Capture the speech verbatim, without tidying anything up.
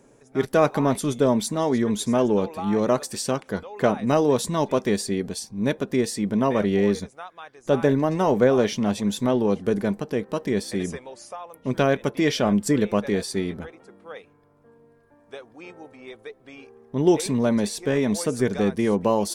Ir tā, ka mans uzdevums nav jums melot, jo raksti saka, ka melos nav patiesības, nepatiesība nav ar Jēzu. Tādēļ man nav vēlēšanās jums melot, bet gan pateikt patiesību. Un tā ir patiešām dziļa patiesība. Un lūksim, lai mēs spējam sadzirdēt Dieva balsi